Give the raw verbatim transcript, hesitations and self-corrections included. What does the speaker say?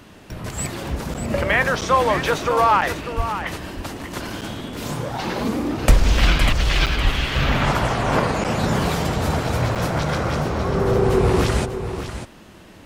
Commander Solo just arrived. Just arrived.